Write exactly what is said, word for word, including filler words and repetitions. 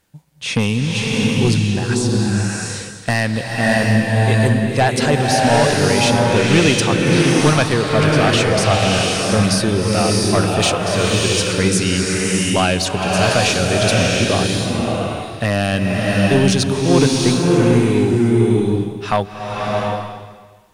change was massive. And, and, and that type of small iteration that really talked, one of my favorite projects last year was talking to Bernie Su about Artificial. So he did this crazy live scripted sci-fi show. They just went Peabody. And it was just cool to think through how